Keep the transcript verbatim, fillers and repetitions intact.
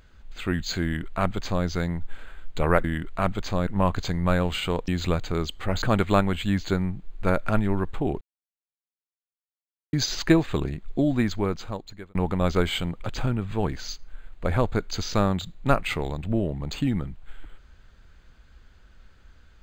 through to advertising, direct to advertise, marketing, mail shot, newsletters, press, kind of language used in their annual report. Used skillfully, all these words help to give an organization a tone of voice. They help it to sound natural and warm and human.